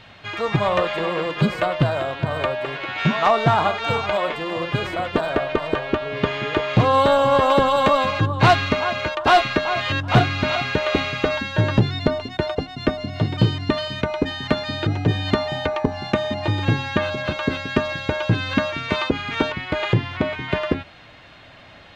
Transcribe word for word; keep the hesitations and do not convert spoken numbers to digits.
हक मौजूद सदा मौजूद, मौला हक मौजूद सदा मौजूद। ओ हक हक हक हक